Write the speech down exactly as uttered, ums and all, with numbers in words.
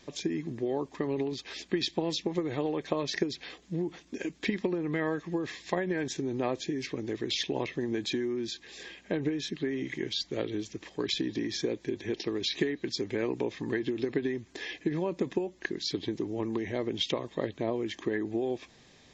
Nazi war criminals responsible for the Holocaust, because people in America were financing the Nazis when they were slaughtering the Jews. And basically, yes, that is the poor C D set, Did Hitler Escape? It's available from Radio Liberty. If you want the book, certainly the one we have in stock right now is Grey Wolf.